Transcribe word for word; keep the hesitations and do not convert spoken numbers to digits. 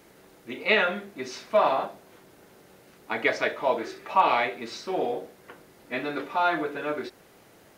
The M is Fa. I guess I'd call this pi is Sol. And then the pi with another